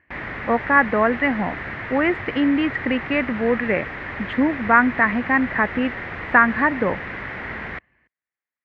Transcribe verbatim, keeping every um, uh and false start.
ᱚᱠᱟ ᱫᱚᱞ ᱨᱮᱦᱚᱸ ᱳᱭᱮᱥᱴ ᱤᱱᱰᱤᱡᱽ ᱠᱨᱤᱠᱮᱴ ᱵᱳᱨᱰ ᱨᱮ ᱡᱷᱩᱸᱠ ᱵᱟᱝ ᱛᱟᱦᱮᱸᱠᱟᱱ ᱠᱷᱟᱹᱛᱤᱨ ᱥᱟᱸᱜᱷᱟᱨ ᱫᱚ